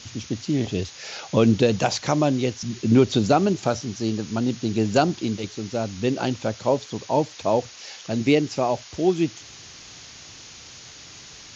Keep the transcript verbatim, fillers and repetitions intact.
spezifisch ist. Und äh, das kann man jetzt nur zusammenfassend sehen. Man nimmt den Gesamtindex und sagt, wenn ein Verkaufsdruck auftaucht, dann werden zwar auch positiv